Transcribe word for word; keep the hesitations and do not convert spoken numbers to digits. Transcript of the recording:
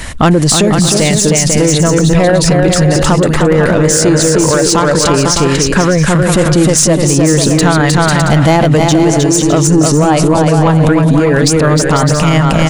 Under the circumstances, there is no comparison between the public career of a Caesar or a Socrates, covering from fifty to seventy years of time, and that of a Jesus, of whose life only one brief year is thrown upon the canvas.